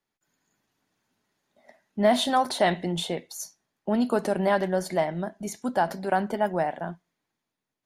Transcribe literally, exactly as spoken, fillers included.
National Championships, unico torneo dello slam disputato durante la guerra.